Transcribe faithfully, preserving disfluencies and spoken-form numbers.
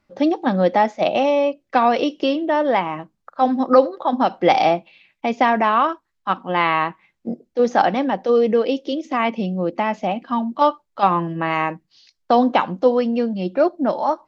Thứ nhất là người ta sẽ coi ý kiến đó là không đúng, không hợp lệ hay sao đó, hoặc là tôi sợ nếu mà tôi đưa ý kiến sai thì người ta sẽ không có còn mà tôn trọng tôi như ngày trước nữa.